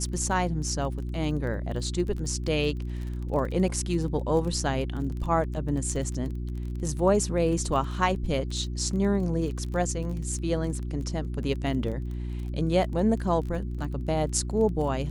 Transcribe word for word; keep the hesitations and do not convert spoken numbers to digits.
beside himself with anger at a stupid mistake or inexcusable oversight on the part of an assistant, his voice raised to a high pitch, sneeringly expressing his feelings of contempt for the offender, and yet when the culprit, like a bad schoolboy,